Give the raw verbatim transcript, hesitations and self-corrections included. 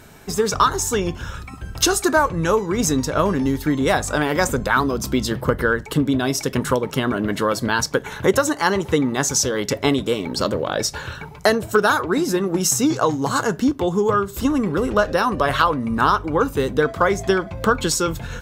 There's honestly just about no reason to own a new three D S. I mean, I guess the download speeds are quicker. It can be nice to control the camera in Majora's Mask, but it doesn't add anything necessary to any games otherwise. And for that reason, we see a lot of people who are feeling really let down by how not worth it their price, their purchase of